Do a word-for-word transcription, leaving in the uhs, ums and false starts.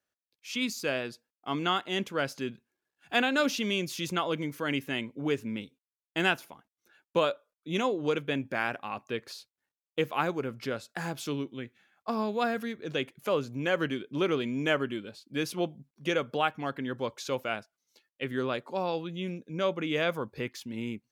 She says, I'm not interested. And I know she means she's not looking for anything with me. And that's fine. But you know what would have been bad optics? If I would have just absolutely, oh, whatever, you, like, fellas, never do, literally never do this. This will get a black mark in your book so fast. If you're like, oh, you, nobody ever picks me.